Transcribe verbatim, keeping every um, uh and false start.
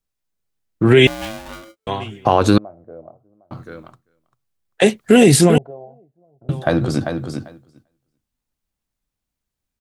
Ray 哦，就是慢歌嘛，慢歌嘛。哎 ，Ray 是慢歌吗？还是不是？还是不是？还是不是？